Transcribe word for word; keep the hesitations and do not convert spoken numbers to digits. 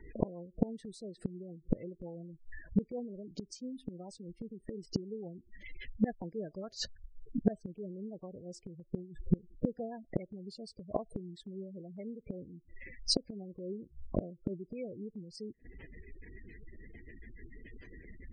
og kollektiv sagsformulering for alle borgerne. Det gjorde man rundt de teams, man var, så man fik en fælles dialog om, hvad fungerer godt, hvad fungerer mindre godt, og hvad skal vi have fokus på. Det gør, at når vi så skal have opfølgningsmøder eller handleplanen, så kan man gå ind og revidere i dem og se,